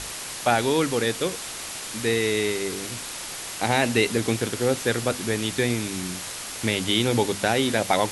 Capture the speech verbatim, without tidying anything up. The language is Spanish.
pago el boleto de, ajá, de- del concierto que va a hacer Ba- Benito en Medellín o en Bogotá y la pago